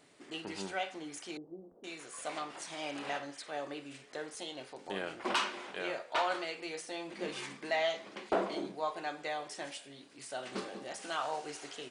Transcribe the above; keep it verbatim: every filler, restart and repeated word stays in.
They distracting these kids. These kids are some of them ten, eleven, twelve, maybe thirteen in football. Yeah. Yeah. They're automatically assumed because you're black and you're walking up down tenth street, you're selling drugs. That's not always the case.